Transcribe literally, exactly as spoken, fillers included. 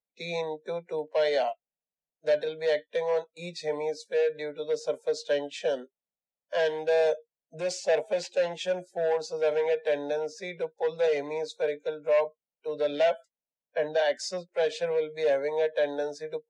T into two pi r that will be acting on each hemisphere due to the surface tension, and uh, this surface tension force is having a tendency to pull the hemispherical drop to the left, and the axis pressure will be having a tendency to